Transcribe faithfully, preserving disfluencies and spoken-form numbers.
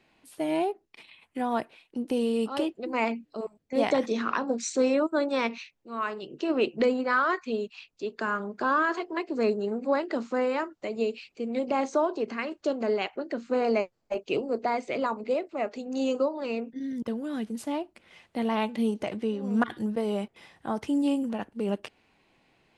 Xác. Rồi, thì Ơi, cái nhưng mà ừ, để cho dạ. chị hỏi một xíu nữa nha. Ngoài những cái việc đi đó thì chị còn có thắc mắc về những quán cà phê á. Tại vì thì như đa số chị thấy trên Đà Lạt quán cà phê là, là kiểu người ta sẽ lồng ghép vào thiên nhiên đúng không em? Ừ, đúng rồi, chính xác. Đà Lạt thì tại vì Ừ. mạnh về ờ, thiên nhiên và đặc biệt là